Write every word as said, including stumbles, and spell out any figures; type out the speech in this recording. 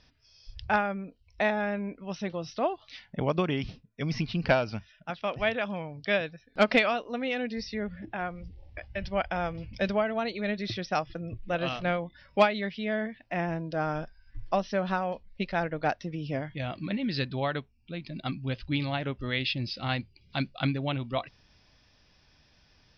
Um, and você gostou? Eu adorei. Eu me senti em casa. I felt right at home. Good. Okay, well, let me introduce you. Um, Edu- um, Eduardo, why don't you introduce yourself and let us uh, know why you're here and uh, also how Ricardo got to be here. Yeah, my name is Eduardo Playton. I'm with Greenlight Operations. I'm, I'm, I'm the one who brought